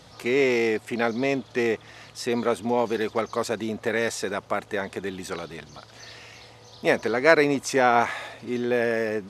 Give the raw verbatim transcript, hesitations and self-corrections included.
che finalmente sembra smuovere qualcosa di interesse da parte anche dell'Isola d'Elba. Niente, la gara inizia il